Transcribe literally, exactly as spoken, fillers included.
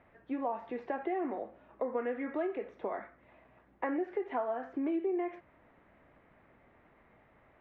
you lost your stuffed animal, or one of your blankets tore. And this could tell us maybe next